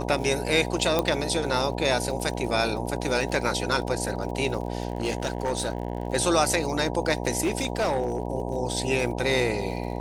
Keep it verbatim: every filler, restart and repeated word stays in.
también he escuchado que han mencionado que hace un festival, un festival internacional, pues Cervantino y estas cosas. ¿Eso lo hacen en una época específica o, o- o siempre